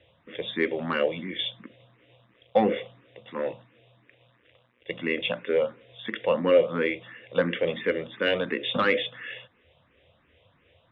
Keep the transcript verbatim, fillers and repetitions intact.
foreseeable male use of the plant, particularly in chapter six point one of the eleven twenty-seven standard. It states